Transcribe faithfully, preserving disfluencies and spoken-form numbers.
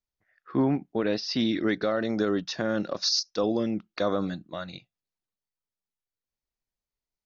Whom would I see regarding the return of stolen government money?